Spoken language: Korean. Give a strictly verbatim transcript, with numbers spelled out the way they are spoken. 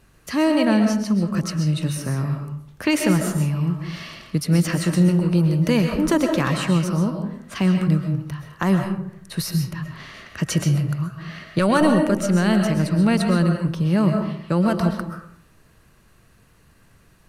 사연이랑 신청곡 같이 보내주셨어요. 크리스마스네요. 요즘에 자주 듣는 곡이 있는데 혼자 듣기 아쉬워서 사연 보내봅니다. 아유, 좋습니다. 같이 듣는 거. 영화는 못 봤지만 제가 정말 좋아하는 곡이에요. 영화 덕